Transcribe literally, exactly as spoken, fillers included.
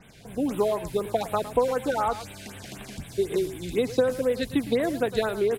dos jogos do ano passado foram adiados. E, e, e esse ano também já tivemos adiamento